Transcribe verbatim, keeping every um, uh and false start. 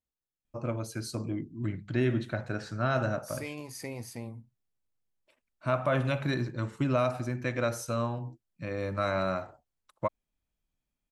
Para você sobre o emprego de carteira assinada, rapaz. Sim, sim, sim. Rapaz, não acredito. Eu fui lá, fiz a integração é, na